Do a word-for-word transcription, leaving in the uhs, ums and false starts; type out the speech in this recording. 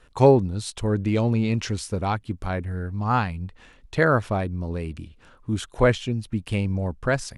Coldness toward the only interest that occupied her mind terrified Milady, whose questions became more pressing.